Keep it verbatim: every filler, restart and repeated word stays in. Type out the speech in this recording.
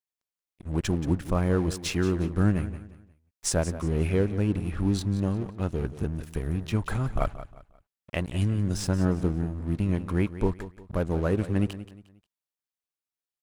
in which a wood fire was cheerily burning, sat a gray-haired lady who was no other than the fairy Jocapa, and in the center of the room, reading a great book by the light of many